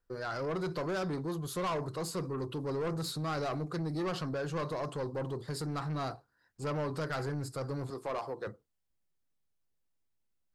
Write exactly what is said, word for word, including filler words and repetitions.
يعني الورد الطبيعي بيبوظ بسرعة وبيتأثر بالرطوبة، الورد الصناعي لا، ممكن نجيبه عشان بيعيش وقت أطول برضه، بحيث إن احنا زي ما قلت لك عايزين نستخدمه في الفرح وكده.